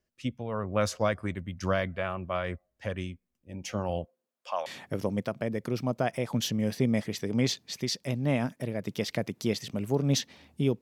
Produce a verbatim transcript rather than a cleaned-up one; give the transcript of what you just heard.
people are less likely to be dragged down by petty internal politics. εβδομήντα πέντε κρούσματα έχουν σημειωθεί μέχρι στιγμής στις εννέα εργατικές κατοικίες της Μελβούρνης, οι